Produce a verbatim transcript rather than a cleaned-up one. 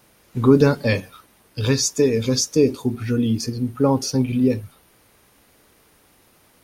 Gaudin R. Restez, restez, troupe jolie, c'est une plante singulière.